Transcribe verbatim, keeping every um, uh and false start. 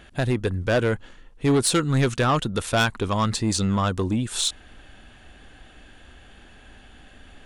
Had he been better, he would certainly have doubted the fact of Auntie's and my beliefs.